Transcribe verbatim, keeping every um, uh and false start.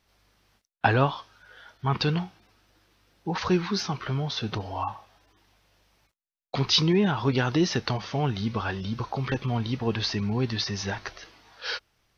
Alors, maintenant, offrez-vous simplement ce droit. Continuez à regarder cet enfant libre, libre, complètement libre de ses mots et de ses actes.